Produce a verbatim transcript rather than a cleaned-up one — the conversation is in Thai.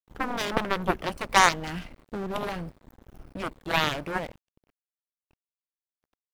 พรุ่งนี้มันวันหยุดราชการนะรู้เรื่องหยุดยาวด้วย